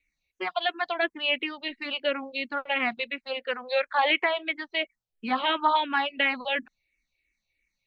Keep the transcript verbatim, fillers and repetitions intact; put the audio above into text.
तो मतलब मैं थोड़ा क्रिएटिव भी फील करूंगी, थोड़ा हैप्पी भी फील करूंगी, और खाली टाइम में जैसे यहाँ वहाँ माइंड डाइवर्ट